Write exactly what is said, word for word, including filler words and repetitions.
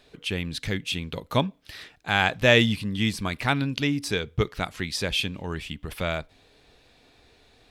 james coaching dot com. Uh, there you can use my Calendly to book that free session, or if you prefer,